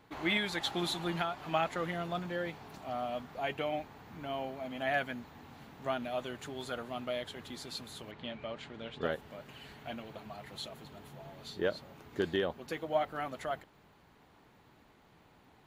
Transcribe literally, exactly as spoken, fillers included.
We use exclusively Hamatro here in Londonderry. Uh, I don't know, I mean, I haven't run other tools that are run by X R T Systems, so I can't vouch for their stuff, right. But I know the Hamatro stuff has been flawless. Yeah, so good deal. We'll take a walk around the truck.